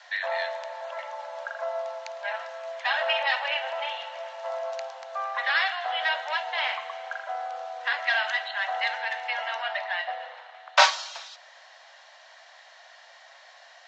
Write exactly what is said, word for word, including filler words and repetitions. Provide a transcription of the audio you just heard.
gotta be that way with me. Because I've only enough one man. I've got a hunch I'm never going to feel no other kind of